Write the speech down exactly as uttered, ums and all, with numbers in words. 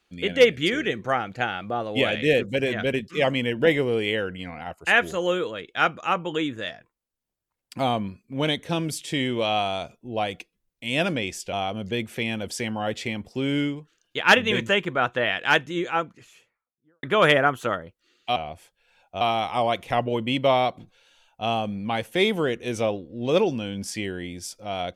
It debuted too. in prime time, by the way. Yeah, it did, but it, yeah. but it, I mean, it regularly aired, you know, after school. Absolutely, I I believe that. Um, when it comes to uh, like anime stuff, I'm a big fan of Samurai Champloo. Yeah, I didn't big... even think about that. I do. I go ahead. I'm sorry. Uh, uh, I like Cowboy Bebop. Um, my favorite is a little known series uh,